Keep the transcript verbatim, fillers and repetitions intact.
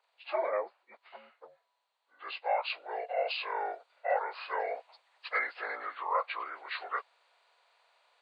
Hello. This box will also autofill anything in your directory, which will get